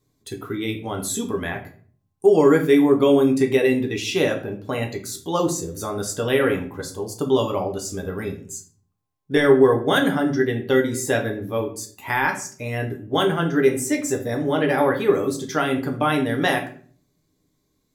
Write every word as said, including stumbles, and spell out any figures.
to create one supermech, or if they were going to get into the ship and plant explosives on the stellarium crystals to blow it all to smithereens. There were one hundred thirty-seven votes cast, and one hundred six of them wanted our heroes to try and combine their mech